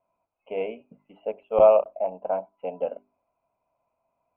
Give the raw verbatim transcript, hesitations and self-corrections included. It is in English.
gay, bisexual, and transgender.